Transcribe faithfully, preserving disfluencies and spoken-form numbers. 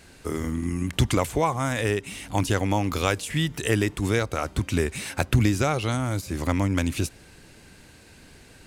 Euh, toute la foire hein, est entièrement gratuite, elle est ouverte à, toutes les, à tous les âges, hein, c'est vraiment une manifestation